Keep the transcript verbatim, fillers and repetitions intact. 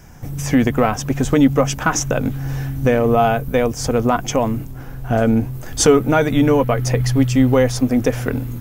through the grass, because when you brush past them, they'll uh, they'll sort of latch on. Um, so now that you know about ticks, would you wear something different